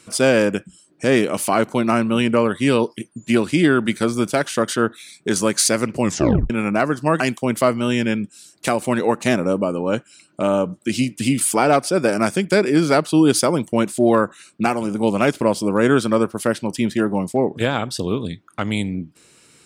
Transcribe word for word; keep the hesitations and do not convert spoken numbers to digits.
said, hey, a five point nine million dollars deal, deal here because the tax structure is like seven point four million in an average market, nine point five million in California or Canada, by the way. Uh, he he flat out said that. And I think that is absolutely a selling point for not only the Golden Knights, but also the Raiders and other professional teams here going forward. Yeah, absolutely. I mean,